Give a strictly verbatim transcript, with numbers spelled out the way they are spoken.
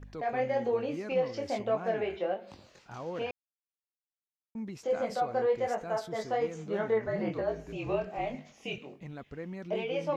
त्यामुळे त्या दोन्ही स्फिअर्सचे centre of curvature centre of curvature असतात. त्याचा it's denoted by letters C one and C to. Radius of